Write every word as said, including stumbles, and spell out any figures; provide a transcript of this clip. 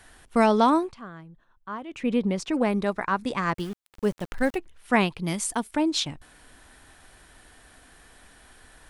For a long time, Ida treated Mister Wendover of the Abbey with the perfect frankness of friendship.